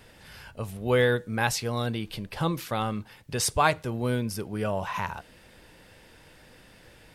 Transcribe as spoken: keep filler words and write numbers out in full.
of where masculinity can come from despite the wounds that we all have.